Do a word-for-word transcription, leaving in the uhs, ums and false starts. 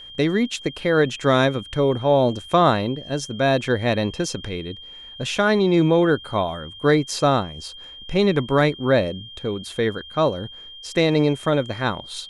They reached the carriage drive of Toad Hall to find, as the Badger had anticipated, a shiny new motor car of great size, painted a bright red, Toad's favorite color, standing in front of the house.